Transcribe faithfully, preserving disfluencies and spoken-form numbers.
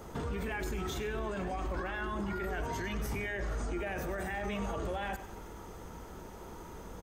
You can actually chill and walk around. You can have drinks here. You guys, we're having a blast.